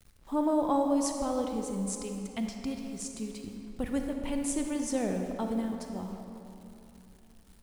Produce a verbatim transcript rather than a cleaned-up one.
Homo always followed his instinct and did his duty, but with the pensive reserve of an outlaw.